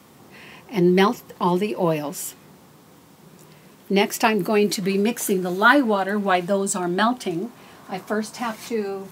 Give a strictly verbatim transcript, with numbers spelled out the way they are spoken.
and melt all the oils. Next, I'm going to be mixing the lye water while those are melting. I first have to